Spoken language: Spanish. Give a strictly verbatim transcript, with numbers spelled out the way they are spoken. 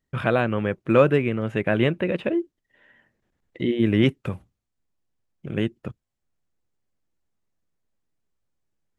Ojalá no me explote, que no se caliente, ¿cachai? Y listo, listo.